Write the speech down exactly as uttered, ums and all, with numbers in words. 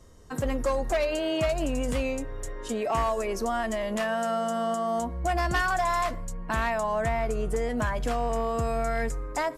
I'm finna go crazy. She always wanna know when I'm out at. I already did my chores. That's